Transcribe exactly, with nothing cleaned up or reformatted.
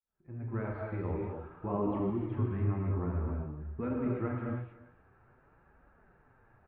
In the grass field, while its roots remain on the ground, let it be drenched